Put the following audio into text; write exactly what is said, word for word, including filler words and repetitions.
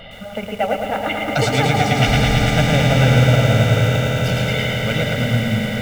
Cerquita vuestra.